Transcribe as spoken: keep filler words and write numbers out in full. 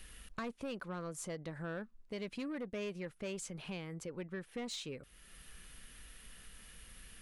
I think, Ronald said to her, that if you were to bathe your face and hands, it would refresh you.